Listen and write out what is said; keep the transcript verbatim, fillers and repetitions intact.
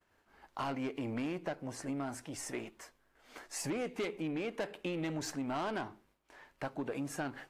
ali je imetak muslimanski svijet. Svijet je imetak i nemuslimana. Tako da insan